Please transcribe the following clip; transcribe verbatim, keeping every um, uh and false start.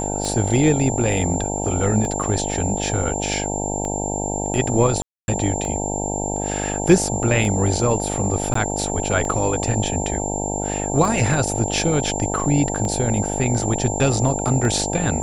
severely blamed the learned Christian church. It was my duty. This blame results from the facts which I call attention to. Why has the church decreed concerning things which it does not understand?